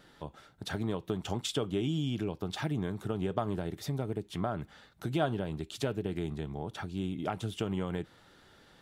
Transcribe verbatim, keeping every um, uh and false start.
어, 자기네 어떤 정치적 예의를 어떤 차리는 그런 예방이다 이렇게 생각을 했지만 그게 아니라 이제 기자들에게 이제 뭐 자기 안철수 전 의원의